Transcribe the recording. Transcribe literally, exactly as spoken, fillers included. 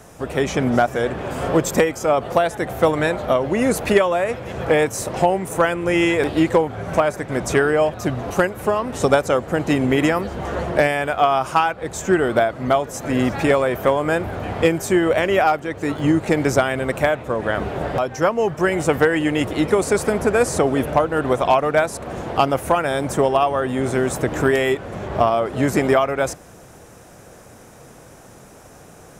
fabrication method, which takes a plastic filament. Uh, we use P L A. It's home-friendly, eco-plastic material to print from, so that's our printing medium, and a hot extruder that melts the P L A filament into any object that you can design in a C A D program. Uh, Dremel brings a very unique ecosystem to this, so we've partnered with Autodesk on the front end to allow our users to create uh, using the Autodesk